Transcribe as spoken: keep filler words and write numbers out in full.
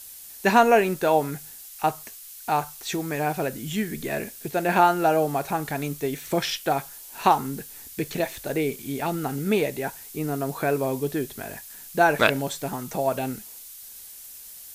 Det handlar inte om att, att Tjomme i det här fallet ljuger, utan det handlar om att han kan inte i första hand bekräfta det i annan media innan de själva har gått ut med det. Därför Nej. måste han ta den